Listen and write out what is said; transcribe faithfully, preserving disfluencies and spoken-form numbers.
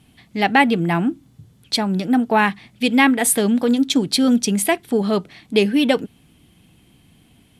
là ba điểm nóng. Trong những năm qua, Việt Nam đã sớm có những chủ trương chính sách phù hợp để huy động